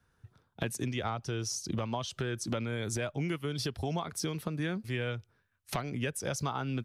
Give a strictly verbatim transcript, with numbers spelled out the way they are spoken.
als Indie-Artist, über Moshpits, über eine sehr ungewöhnliche Promo-Aktion von dir. Wir fangen jetzt erstmal an mit